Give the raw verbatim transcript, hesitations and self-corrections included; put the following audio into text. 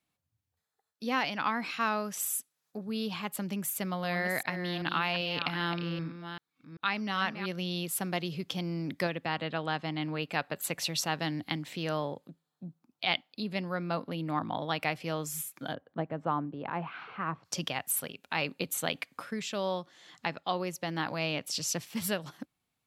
Yeah, in our house, we had something similar. I mean, I am, I'm not really somebody who can go to bed at eleven and wake up at six or seven and feel at even remotely normal. Like I feel like a zombie. I have to get sleep. I, it's like crucial. I've always been that way. It's just a physical,